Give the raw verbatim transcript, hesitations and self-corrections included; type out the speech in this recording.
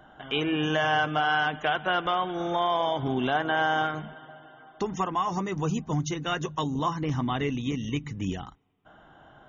इल्ला मा कतबल्लाहु लना, तुम फरमाओ हमें वही पहुँचेगा जो अल्लाह ने हमारे लिए लिख दिया।